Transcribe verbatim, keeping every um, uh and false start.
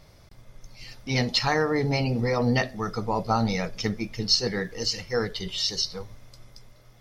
The entire remaining rail network of Albania can be considered as a heritage system.